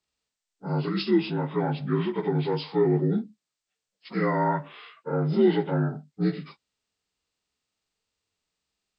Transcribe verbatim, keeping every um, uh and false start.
зарегистрируется на фриланс-бирже, которая называется Fail точка ру, выложил там некий